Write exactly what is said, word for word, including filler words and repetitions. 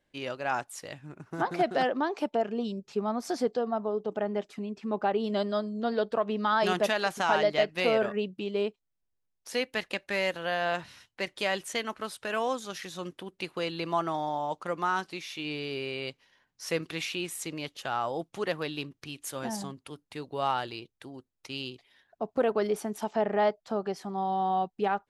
Io, grazie. Ma anche per, ma anche per l'intimo, non so se tu hai mai voluto prenderti un intimo carino e non, non lo trovi mai Non c'è perché la ti fa le saglia, è tette vero. orribili. Sì, perché per, eh, per chi ha il seno prosperoso ci sono tutti quelli monocromatici, semplicissimi e ciao, oppure quelli in pizzo che Eh. sono tutti uguali, tutti. Oppure quelli senza ferretto che sono piatti